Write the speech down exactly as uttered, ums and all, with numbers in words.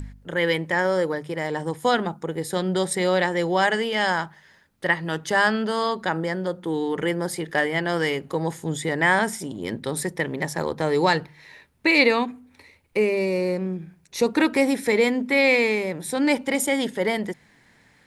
reventado de cualquiera de las dos formas, porque son doce horas de guardia, trasnochando, cambiando tu ritmo circadiano de cómo funcionás y entonces terminás agotado igual. Pero eh, yo creo que es diferente, son estreses diferentes.